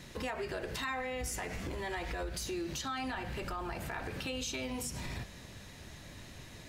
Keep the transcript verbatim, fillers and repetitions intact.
Yeah, we go to Paris, I, and then I go to China, I pick all my fabrications.